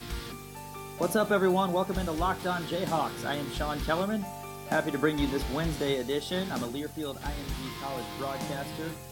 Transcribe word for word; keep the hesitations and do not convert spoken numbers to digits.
What's up, everyone? Welcome into Locked On Jayhawks. I am Sean Kellerman. Happy to bring you this Wednesday edition. I'm a Learfield I M G College broadcaster